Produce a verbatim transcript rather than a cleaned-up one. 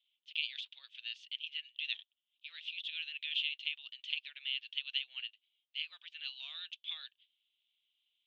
to get your support for this, and he didn't do that. He refused to go to the negotiating table and take their demands and take what they wanted. They represent a large part